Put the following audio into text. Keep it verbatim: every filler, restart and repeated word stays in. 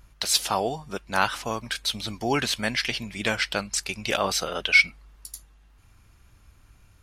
Das V wird nachfolgend zum Symbol des menschlichen Widerstands gegen die Außerirdischen.